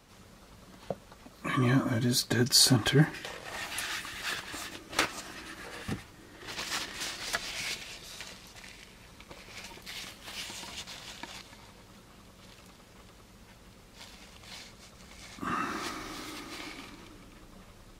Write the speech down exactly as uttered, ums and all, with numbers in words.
Yeah, that is dead center.